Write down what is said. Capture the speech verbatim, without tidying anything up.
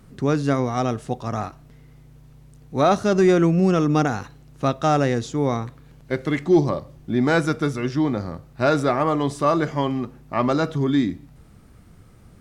توزع على الفقراء. وأخذوا يلومون المرأة، فقال يسوع: اتركوها، لماذا تزعجونها؟ هذا عمل صالح عملته لي.